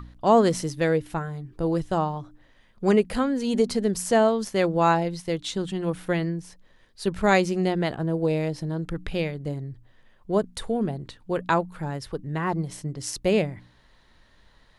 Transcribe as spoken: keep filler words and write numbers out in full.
All this is very fine, but withal, when it comes either to themselves, their wives, their children, or friends, surprising them at unawares and unprepared, then, what torment, what outcries, what madness and despair!